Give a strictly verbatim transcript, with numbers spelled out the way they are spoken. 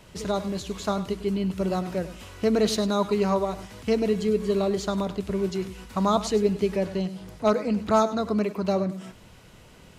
इस रात में सुख शांति की नींद प्रदान कर। हे मेरे सेनाओं के यहोवा, हे मेरे जीवित जलाली सामर्थी प्रभु जी, हम आपसे विनती करते हैं और इन प्रार्थनाओं को मेरे खुदावन